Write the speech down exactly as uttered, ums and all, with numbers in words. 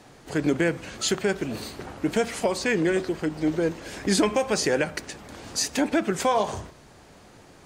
Prix Nobel, ce peuple, le peuple français mérite le prix Nobel. Ils n'ont pas passé à l'acte. C'est un peuple fort.